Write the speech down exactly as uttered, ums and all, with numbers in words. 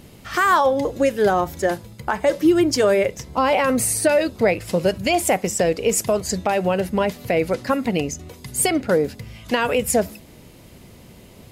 Howl with laughter. I hope you enjoy it. I am so grateful that this episode is sponsored by one of my favourite companies, Simprove. Now, it's a